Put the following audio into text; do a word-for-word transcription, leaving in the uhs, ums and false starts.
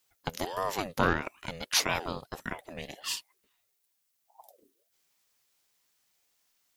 of the moving bar and the treble of Archimedes.